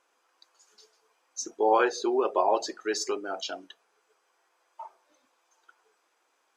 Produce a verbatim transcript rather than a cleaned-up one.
The boy saw about the crystal merchant.